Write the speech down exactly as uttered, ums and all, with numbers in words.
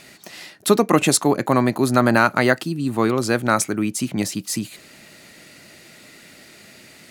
Co to pro českou ekonomiku znamená a jaký vývoj lze v následujících měsících